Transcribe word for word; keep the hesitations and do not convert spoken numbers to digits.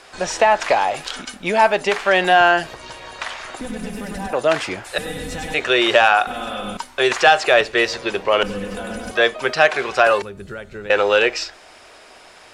The stats guy. You have a different, uh... You have a different title, don't you? Technically, yeah. I mean, the stats guy is basically the product. The, my technical title is like the director of analytics.